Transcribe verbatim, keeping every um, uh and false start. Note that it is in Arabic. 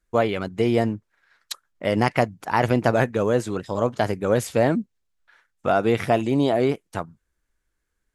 شويه ماديا. آه، نكد، عارف انت بقى الجواز والحوارات بتاعت الجواز، فاهم؟ فبيخليني ايه، طب